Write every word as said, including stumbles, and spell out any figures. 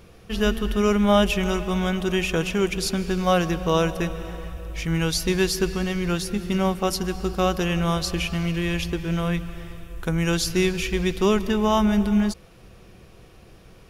de tuturor marginilor pământului și a celor ce sunt pe mare departe, și milostive, Stăpâne, milostiv fi nouă față de păcatele noastre și ne miluiește pe noi, că milostiv și iubitor de oameni Dumnezeu.